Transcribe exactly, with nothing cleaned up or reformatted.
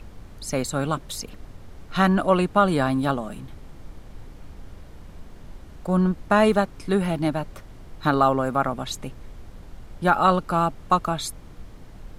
seisoi lapsi. Hän oli paljain jaloin. Kun päivät lyhenevät, hän lauloi varovasti, ja alkaa pakastaa.